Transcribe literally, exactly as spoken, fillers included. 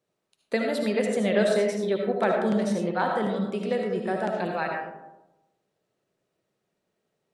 Té unes mides generoses i ocupa el punt més elevat del monticle dedicat al Calvari.